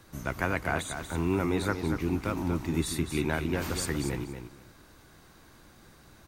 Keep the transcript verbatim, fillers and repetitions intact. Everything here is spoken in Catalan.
de cada cas en una mesa conjunta multidisciplinària de seguiment.